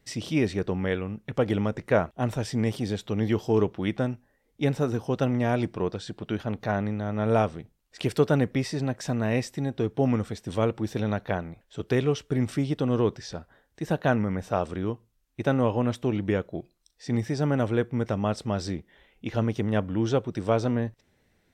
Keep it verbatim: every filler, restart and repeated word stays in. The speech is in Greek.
ανησυχίες για το μέλλον, επαγγελματικά, αν θα συνέχιζε στον ίδιο χώρο που ήταν ή αν θα δεχόταν μια άλλη πρόταση που του είχαν κάνει να αναλάβει. Σκεφτόταν επίσης να ξαναέστεινε το επόμενο φεστιβάλ που ήθελε να κάνει. Στο τέλος, πριν φύγει, τον ρώτησα: τι θα κάνουμε μεθαύριο? Ήταν ο αγώνας του Ολυμπιακού. Συνηθίζαμε να βλέπουμε τα μάτς μαζί. Είχαμε και μια μπλούζα που τη βάζαμε